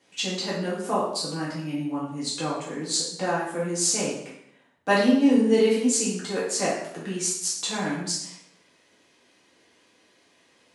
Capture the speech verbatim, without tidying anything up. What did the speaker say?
Richard had no thoughts of letting any one of his daughters die for his sake, but he knew that if he seemed to accept the beast's terms,